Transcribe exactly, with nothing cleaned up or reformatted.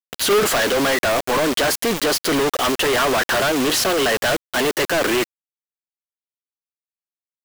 चड फायदो मेळटा म्हणून जास्तीत जास्त लोक आमच्या ह्या वाठारांत मिरसांग लायतात आनी तेका रेट